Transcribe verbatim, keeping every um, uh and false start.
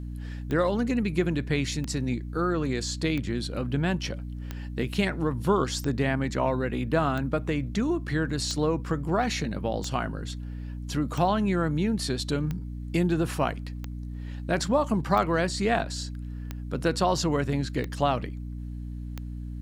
They're only going to be given to patients in the earliest stages of dementia. They can't reverse the damage already done, but they do appear to slow progression of Alzheimer's through calling your immune system into the fight. That's welcome progress, yes, but that's also where things get cloudy.